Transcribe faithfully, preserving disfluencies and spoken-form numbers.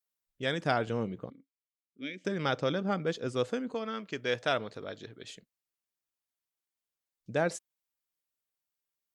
یعنی ترجمه میکنم و این سری مطالب هم بهش اضافه میکنم که بهتر متوجه بشیم. در